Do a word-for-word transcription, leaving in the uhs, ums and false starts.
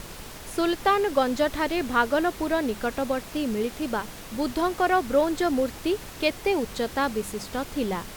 ସୁଲତାନଗଞ୍ଜଠାରେ ଭାଗଲପୁର ନିକଟବର୍ତ୍ତୀ ମିଳିଥିବା ବୁଦ୍ଧଙ୍କର ବ୍ରୋଞ୍ଜ ମୂର୍ତ୍ତି କେତେ ଉଚ୍ଚତା ବିଶିଷ୍ଟ ଥିଲା?